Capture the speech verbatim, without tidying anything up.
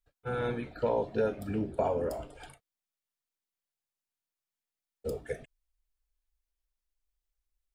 and we call the blue power up. Okay.